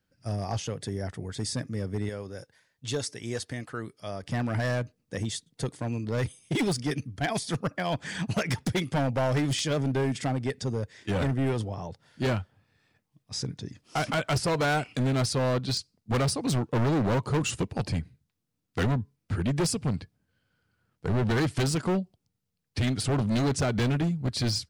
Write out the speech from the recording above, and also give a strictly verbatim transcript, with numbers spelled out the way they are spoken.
Uh, I'll show it to you afterwards. He sent me a video that just the E S P N crew uh, camera had that he took from them today. He was getting bounced around like a ping pong ball. He was shoving dudes trying to get to the yeah. interview. It was wild. Yeah. I'll send it to you. I, I, I saw that, and then I saw just what I saw was a really well-coached football team. They were pretty disciplined. They were very physical. Team that sort of knew its identity, which is